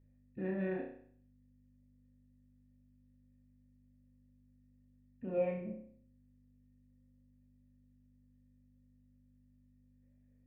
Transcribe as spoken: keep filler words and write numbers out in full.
امم. يعني